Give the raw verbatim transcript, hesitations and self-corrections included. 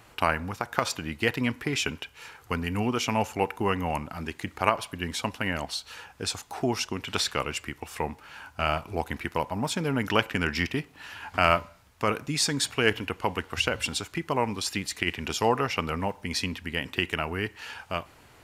time with a custody getting impatient when they know there's an awful lot going on and they could perhaps be doing something else is of course going to discourage people from uh, locking people up. I'm not saying they're neglecting their duty, uh, but these things play out into public perceptions. If people are on the streets creating disorders and they're not being seen to be getting taken away, uh,